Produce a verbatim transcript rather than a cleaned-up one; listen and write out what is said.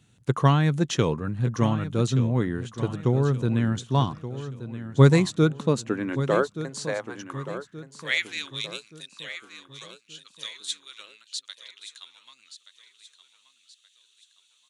The cry of the children had drawn a dozen warriors to the door of the nearest lodge, where they stood clustered in a dark and savage group, gravely awaiting the gravely approach of those who had unexpectedly come among them.